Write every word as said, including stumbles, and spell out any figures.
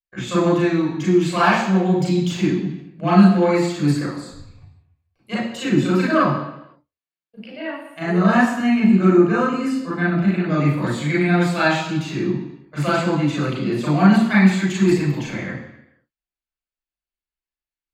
So we'll do two slash roll D two. One is boys, two is girls. Yep, two, so it's a girl. Okay, yeah. And the last thing, if you go to abilities, we're going to pick an ability for us. So you're giving another slash D two, or slash roll D two like you did. So one is prankster, two is infiltrator.